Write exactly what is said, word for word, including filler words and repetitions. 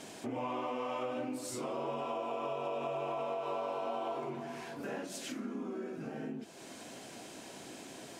One song that's truer than